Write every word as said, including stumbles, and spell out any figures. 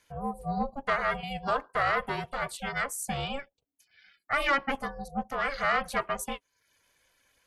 O vulco tá ali lotado, ele tá tirando a senha. Aí eu apertando nos botões errados, já passei